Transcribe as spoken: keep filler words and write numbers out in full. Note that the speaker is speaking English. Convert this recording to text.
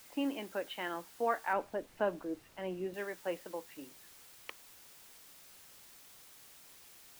sixteen input channels, four output subgroups, and a user replaceable fuse.